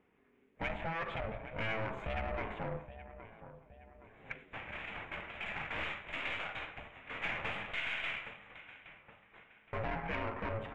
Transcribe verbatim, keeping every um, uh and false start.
Thanks for watching, and we'll see you next time.